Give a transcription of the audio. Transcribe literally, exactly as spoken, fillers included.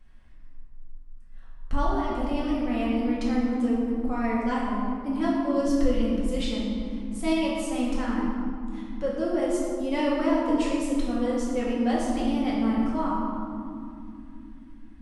Paul evidently ran and returned with the required ladder and helped Louis put it in position, saying at the same time, "But Louis, you know well that Teresa told us that we must be in at nine o'clock."